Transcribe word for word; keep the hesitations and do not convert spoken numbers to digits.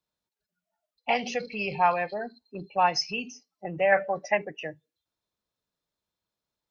Entropy, however, implies heat and therefore temperature.